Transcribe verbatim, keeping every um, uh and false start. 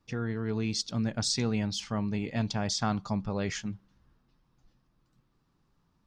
released on the Oscillions from the Anti-Sun compilation.